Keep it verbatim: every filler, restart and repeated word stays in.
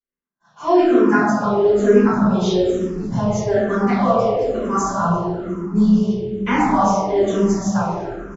How we conduct our monitoring operations depends on the network across cloud, needing efforts in the joint study.